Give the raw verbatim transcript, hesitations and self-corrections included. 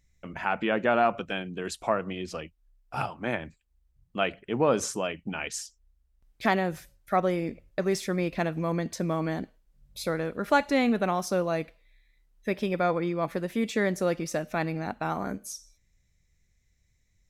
I'm happy I got out, but then there's part of me is like, oh man, like it was like nice. Kind of probably, at least for me, kind of moment to moment sort of reflecting, but then also like thinking about what you want for the future. And so like you said, finding that balance.